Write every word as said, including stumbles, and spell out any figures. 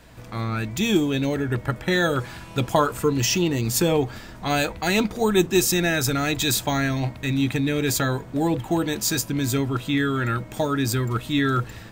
uh, do in order to prepare the part for machining. So uh, I imported this in as an I G E S file, and you can notice our world coordinate system is over here and our part is over here.